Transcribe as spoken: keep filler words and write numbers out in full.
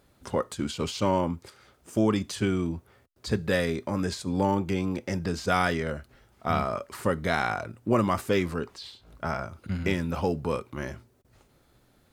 part two. So Psalm forty-two today on this longing and desire uh, mm. for God. One of my favorites uh, mm-hmm. in the whole book, man.